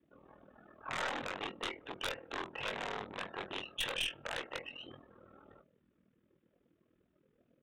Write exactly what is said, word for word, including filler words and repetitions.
How long does it take to get to Tamil Methodist Church by taxi?